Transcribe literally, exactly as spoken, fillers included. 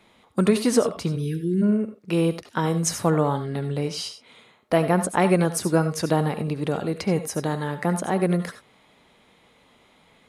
Und durch diese Optimierung geht eins verloren, nämlich dein ganz eigener Zugang zu deiner Individualität, zu deiner ganz eigenen Kraft.